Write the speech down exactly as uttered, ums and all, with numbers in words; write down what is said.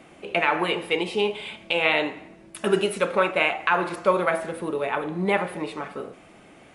and I wouldn't finish it, and it would get to the point that I would just throw the rest of the food away. I would never finish my food.